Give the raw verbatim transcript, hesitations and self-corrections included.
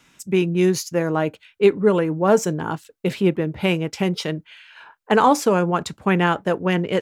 being used there like it really was enough if he had been paying attention. And also, I want to point out that when it